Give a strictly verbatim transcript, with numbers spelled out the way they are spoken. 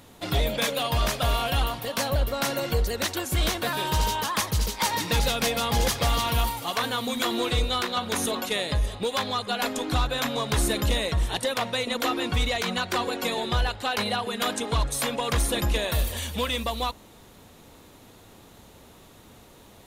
Imbeka wapala Tekale pala Jete vitu simba Ndega biba mupala Abana munyo mulinganga musoke Muba mwagala tukabe mwe museke Ate babaine bwabe mbiri ayinaka weke Omala kalira we noti wakusimba oluseke Mulimba mwaku